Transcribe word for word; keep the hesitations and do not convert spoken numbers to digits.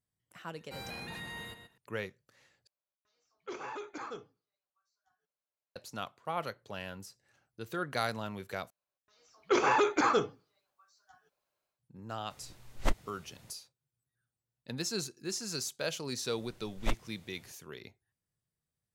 how to get it done. Great. Steps, not project plans. The third guideline we've got, not urgent. And this is this is especially so with the weekly big three.